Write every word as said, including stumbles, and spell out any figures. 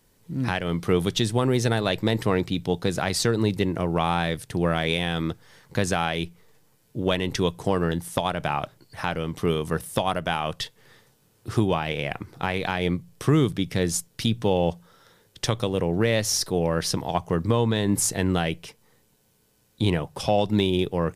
mm. how to improve, which is one reason I like mentoring people, because I certainly didn't arrive to where I am because I went into a corner and thought about how to improve or thought about who I am. I, I improved because people took a little risk or some awkward moments and like, you know, called me or